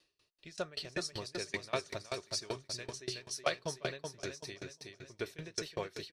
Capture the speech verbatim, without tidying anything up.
Dieser Mechanismus der Signaltransduktion nennt sich Zwei-Komponenten-System und befindet sich häufig